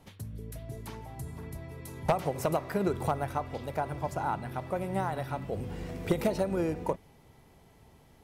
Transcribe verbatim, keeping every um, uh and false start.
ครับผมสำหรับเครื่องดูดควันนะครับผมในการทำความสะอาดนะครับก็ง่ายๆนะครับผมเพียงแค่ใช้มือกด